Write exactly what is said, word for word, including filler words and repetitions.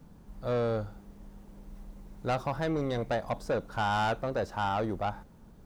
เออแล้วเขาให้มึงยังไป observe คลาสตั้งแต่เช้าอยู่ปะ